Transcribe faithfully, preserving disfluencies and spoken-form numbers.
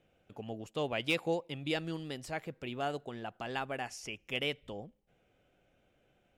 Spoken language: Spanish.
como Gustavo Vallejo, envíame un mensaje privado con la palabra secreto